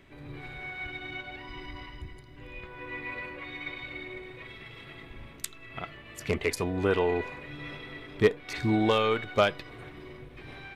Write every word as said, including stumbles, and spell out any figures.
Uh, this game takes a little bit to load, but